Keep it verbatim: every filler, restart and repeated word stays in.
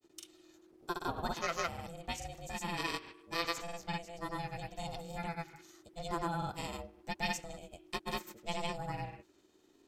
You know, uh, basically, if they were